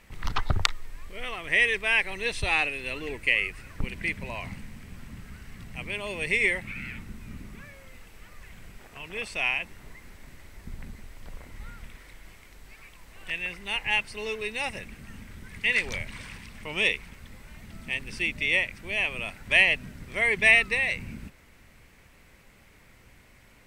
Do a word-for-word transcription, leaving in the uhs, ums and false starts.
Well, I'm headed back on this side of the little cave where the people are. I've been over here on this side, and there's not absolutely nothing anywhere for me and the C T X. We're having a bad, very bad day.